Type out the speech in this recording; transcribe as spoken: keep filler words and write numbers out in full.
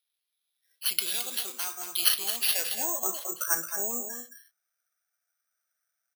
Sie gehören zum Arrondissement Cherbourg und zum Kanton